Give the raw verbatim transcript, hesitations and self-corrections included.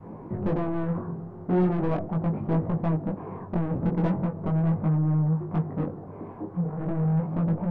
けどみんなで私を支えて応援してくださった皆さんのスタッフ、あの、